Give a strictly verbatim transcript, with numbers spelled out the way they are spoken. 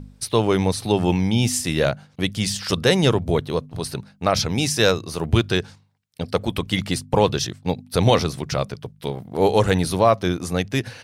Використовуємо слово «місія» в якійсь щоденній роботі. От, допустим, наша місія – зробити таку-то кількість продажів. Ну, це може звучати, тобто організувати, знайти.